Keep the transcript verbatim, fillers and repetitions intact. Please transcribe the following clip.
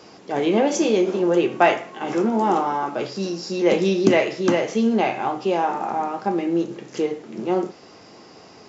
ya they never say anything about it but I don't know ah but he he like he he like he like saying like okay ah come and meet to clear you know